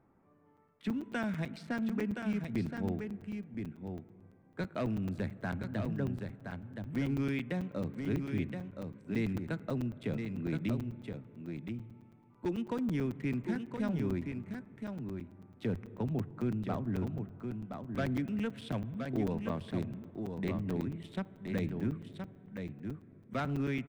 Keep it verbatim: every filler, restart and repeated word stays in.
Chúng ta hãy sang Chúng bên, kia biển hồ. bên kia biển hồ. Các ông giải tán các đám đông giải tán đám vì đông. Người đang ở vì dưới thuyền đang ở dưới nên thuyền. Các ông chở nên người các đi ông chở người đi. Cũng có nhiều thuyền khác có theo nhiều người thuyền khác theo người. Chợt có một cơn bão lớn một cơn bão lớn và những lớp sóng và ùa vào thuyền ùa đến nỗi sắp đầy nước sắp đầy nước và người